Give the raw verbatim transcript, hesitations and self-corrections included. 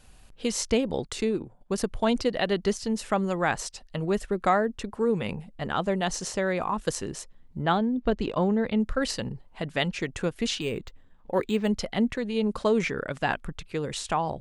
His stable, too, was appointed at a distance from the rest, and with regard to grooming and other necessary offices, none but the owner in person had ventured to officiate, or even to enter the enclosure of that particular stall.